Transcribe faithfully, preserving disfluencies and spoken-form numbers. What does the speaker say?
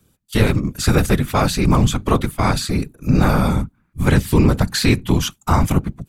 και σε δεύτερη φάση ή μάλλον σε πρώτη φάση να βρεθούν μεταξύ τους άνθρωποι που